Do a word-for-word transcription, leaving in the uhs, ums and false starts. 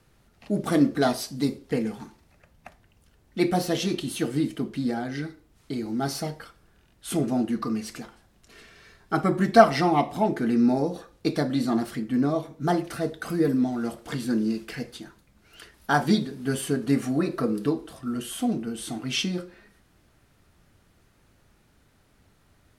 où prennent place des pèlerins. Les passagers qui survivent au pillage et au massacre sont vendus comme esclaves. Un peu plus tard, Jean apprend que les Maures, établis en Afrique du Nord, maltraitent cruellement leurs prisonniers chrétiens. Avides de se dévouer comme d'autres le sont de s'enrichir,